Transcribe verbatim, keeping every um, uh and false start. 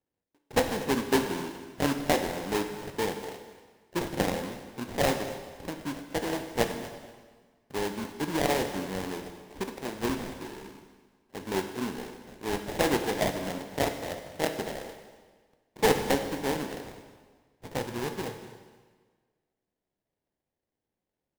This has been busy and heavily moved to the bill. This man, in charge of country's federal government, will use ideology known as critical race theory as made criminal, will struggle to have an unprocessed precedent. Well, that's the government. That's the